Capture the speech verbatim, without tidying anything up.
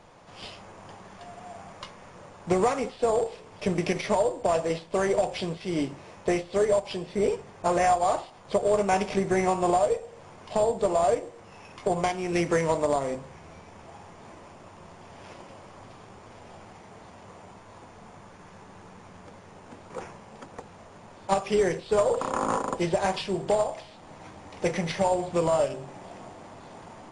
The run itself can be controlled by these three options here. These three options here allow us to automatically bring on the load, hold the load, or manually bring on the load. Up here itself is the actual box that controls the load.